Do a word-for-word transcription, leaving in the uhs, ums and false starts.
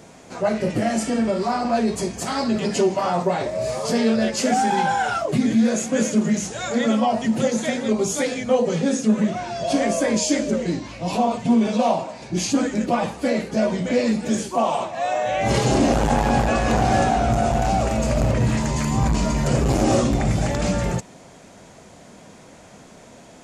Right, the basket in the limelight, it takes time to get your mind right. J Electricity, P B S Mysteries, in the lofty place, kingdom of Satan over history. Can't say shit to me, a heart through the law. It's strictly by faith that we made it this far.